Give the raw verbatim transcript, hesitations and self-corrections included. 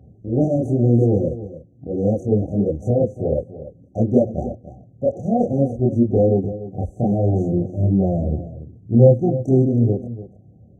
love in the Lord will offer and will call for it. I get that. But how else would you build a following online? You know, if you're dating with